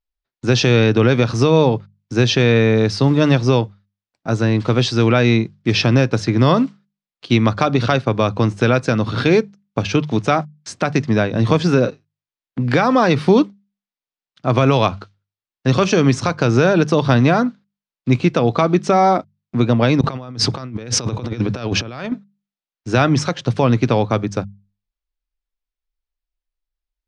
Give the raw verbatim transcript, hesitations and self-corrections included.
זה שדולב יחזור, זה שסונגרן יחזור, אז אני מקווה שזה אולי ישנה את הסגנון, כי מכבי חיפה בקונסטלציה הנוכחית, פשוט קבוצה סטטית מדי. אני חושב שזה גם העייפות, אבל לא רק. אני חושב שבמשחק כזה, לצורך העניין, ניקיטה רוקאביצה, וגם ראינו כמה היה מסוכן בעשר דקות נגד בית"ר ירושלים, זה היה משחק שתפור על ניקיטה רוקאביצה.